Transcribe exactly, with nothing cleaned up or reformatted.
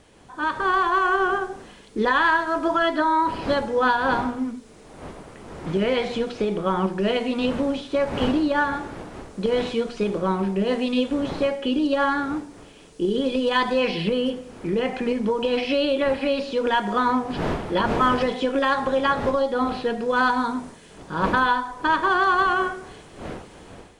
Ah ah, l'arbre dans ce bois, de sur ses branches, devinez-vous ce qu'il y a? De sur ses branches, devinez-vous ce qu'il y a? Il y a des geais, le plus beau des geais, le jet sur la branche, la branche sur l'arbre et l'arbre dans ce bois. Ah ah ah ah.